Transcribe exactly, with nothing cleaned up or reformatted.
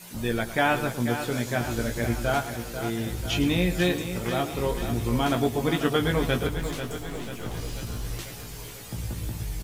della casa, Fondazione Casa della Carità e cinese, tra l'altro musulmana. Buon pomeriggio, benvenuta.